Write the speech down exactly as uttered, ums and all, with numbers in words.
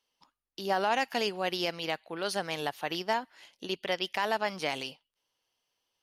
I alhora que li guaria miraculosament la ferida, li predicà l'Evangeli.